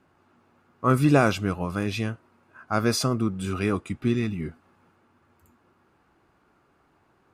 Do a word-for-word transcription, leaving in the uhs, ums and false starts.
Un village mérovingien avait sans doute dû réoccuper les lieux.